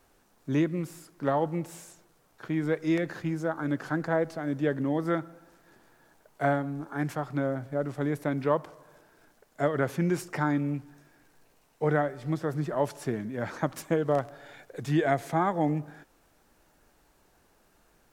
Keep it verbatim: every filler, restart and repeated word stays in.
Lebens-, Glaubenskrise, Ehekrise, eine Krankheit, eine Diagnose, ähm, einfach eine, ja, du verlierst deinen Job äh, oder findest keinen, oder ich muss das nicht aufzählen, ihr habt selber die Erfahrung.